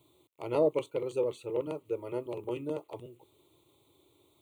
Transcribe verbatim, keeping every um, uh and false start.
Anava pels carrers de Barcelona demanant almoina amb un cotxe.